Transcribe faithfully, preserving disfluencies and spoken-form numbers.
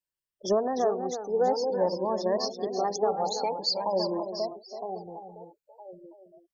Zones arbustives i herboses i clars d'aigua secs o humides.